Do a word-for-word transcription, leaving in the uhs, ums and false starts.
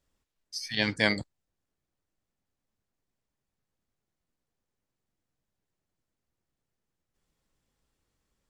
Sí, entiendo.